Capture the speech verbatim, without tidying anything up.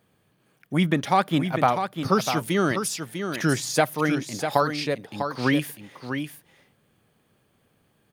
We've been talking We've been about talking perseverance, about perseverance through suffering, through and, suffering hardship and hardship and grief. And grief.